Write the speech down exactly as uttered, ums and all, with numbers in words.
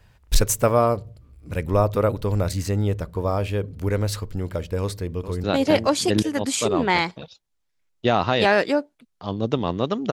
Představa regulátora u toho nařízení je taková, že budeme schopni u každého stablecoin... Hayır, o şekilde düşünme. Ya hayır. Ya, yok. Anladım anladım da